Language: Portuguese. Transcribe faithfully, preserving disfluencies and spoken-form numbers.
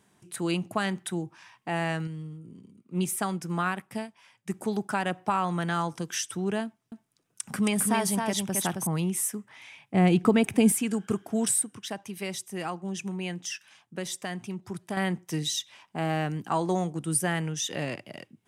enquanto um, missão de marca, de colocar a palma na alta costura. Que mensagem, que mensagem queres passar queres com isso? Uh, e como é que tem sido o percurso? Porque já tiveste alguns momentos bastante importantes uh, ao longo dos anos uh,